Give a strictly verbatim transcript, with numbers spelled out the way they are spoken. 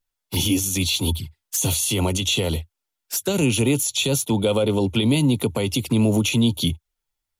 Язычники, совсем одичали. Старый жрец часто уговаривал племянника пойти к нему в ученики.